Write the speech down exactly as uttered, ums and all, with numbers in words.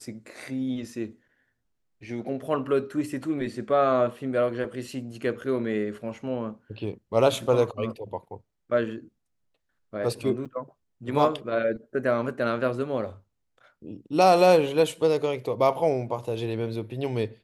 c'est gris, c'est. Je comprends le plot twist et tout, mais c'est pas un film alors que j'apprécie DiCaprio, mais franchement, euh, Ok. Voilà, je suis pas d'accord avec toi par contre. bah, je- ouais, Parce j'en que doute, hein. moi, Dis-moi, bah, toi, t'es en fait, t'es à l'inverse de moi, là. là, là, je, là, je suis pas d'accord avec toi. Bah, après, on partageait les mêmes opinions, mais